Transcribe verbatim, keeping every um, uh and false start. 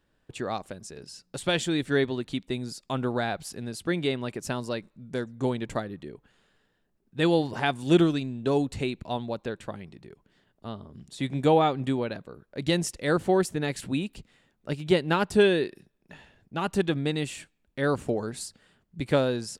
what your offense is, especially if you're able to keep things under wraps in the spring game like it sounds like they're going to try to do. They will have literally no tape on what they're trying to do. Um, so you can go out and do whatever. Against Air Force the next week, like again, not to not to diminish Air Force, because